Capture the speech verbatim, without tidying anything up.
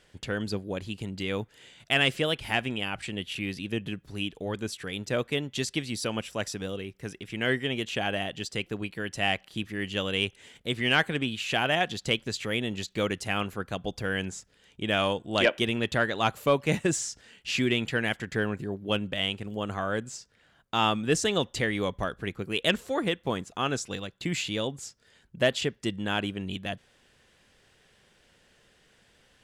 in terms of what he can do. And I feel like having the option to choose either the deplete or the strain token just gives you so much flexibility, because if you know you're going to get shot at, just take the weaker attack, keep your agility. If you're not going to be shot at, just take the strain and just go to town for a couple turns. You know, like yep. getting the target lock focus, shooting turn after turn with your one bank and one hards. Um, this thing will tear you apart pretty quickly. And four hit points, honestly, like two shields. That ship did not even need that.